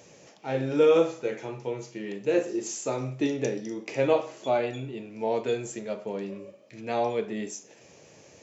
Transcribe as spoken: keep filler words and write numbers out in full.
I love the kampung Spirit that is something that you cannot find in modern Singapore in nowadays